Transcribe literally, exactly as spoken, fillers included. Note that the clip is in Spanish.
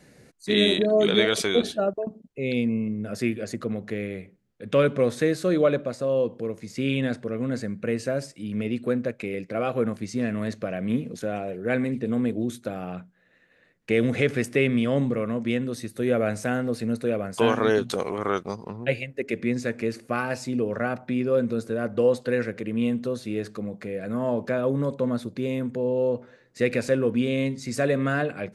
Sí, Y yo, le doy yo gracias a he Dios. estado en, así, así como que todo el proceso, igual he pasado por oficinas, por algunas empresas y me di cuenta que el trabajo en oficina no es para mí. O sea, realmente no me gusta que un jefe esté en mi hombro, ¿no? Viendo si estoy avanzando, si no estoy avanzando. Correcto, correcto. Hay Ujú. gente que piensa que es fácil o rápido, entonces te da dos, tres requerimientos y es como que, ah, no, cada uno toma su tiempo, si hay que hacerlo bien, si sale mal, al